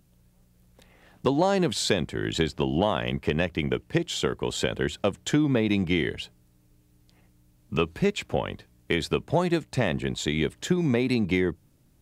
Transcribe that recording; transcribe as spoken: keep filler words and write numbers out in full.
The line of centers is the line connecting the pitch circle centers of two mating gears. The pitch point is the point of tangency of two mating gear